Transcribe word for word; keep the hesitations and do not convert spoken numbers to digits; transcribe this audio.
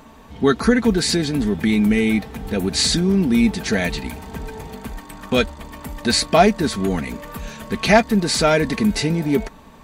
where critical decisions were being made that would soon lead to tragedy. But despite this warning, the captain decided to continue the approach.